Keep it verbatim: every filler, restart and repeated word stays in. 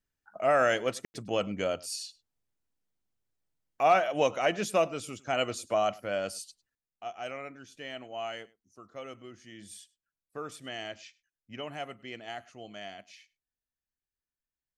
All right, let's get to Blood and Guts. I look, I just thought this was kind of a spot fest. I, I don't understand why for Kota Ibushi's first match, you don't have it be an actual match.